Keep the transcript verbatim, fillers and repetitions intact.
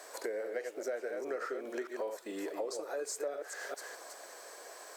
Auf der rechten Seite einen wunderschönen Blick auf die Außenalster.